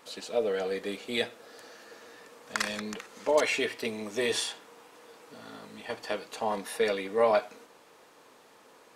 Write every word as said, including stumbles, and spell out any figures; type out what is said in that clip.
this other L E D here, and by shifting this um, you have to have it timed fairly right.